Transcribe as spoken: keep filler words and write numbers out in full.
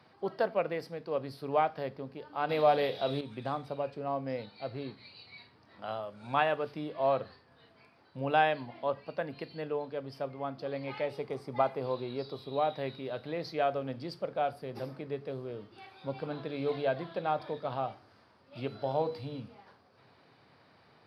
उत्तर प्रदेश में तो अभी शुरुआत है, क्योंकि आने वाले अभी विधानसभा चुनाव में अभी आ, मायावती और मुलायम और पता नहीं कितने लोगों के अभी शब्दवान चलेंगे, कैसे कैसी बातें होगी। ये तो शुरुआत है कि अखिलेश यादव ने जिस प्रकार से धमकी देते हुए मुख्यमंत्री योगी आदित्यनाथ को कहा, ये बहुत ही